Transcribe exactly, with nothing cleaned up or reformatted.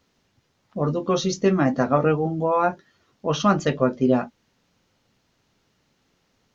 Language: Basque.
Orduko sistema eta gaur egungoa oso antzekoak dira.